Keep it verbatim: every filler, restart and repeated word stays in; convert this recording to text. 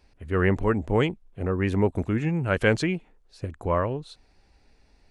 "A very important point, and a reasonable conclusion, I fancy," said Quarles.